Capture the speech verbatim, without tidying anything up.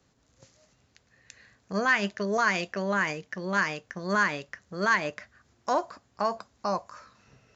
Лайк, лайк, лайк, лайк, лайк, лайк. Ок, ок, ок.